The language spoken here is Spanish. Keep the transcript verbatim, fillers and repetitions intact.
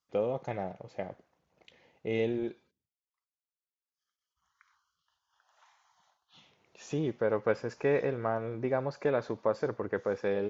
todo a Canadá. O sea, él, sí, pero pues es que el man, digamos que la supo hacer, porque pues él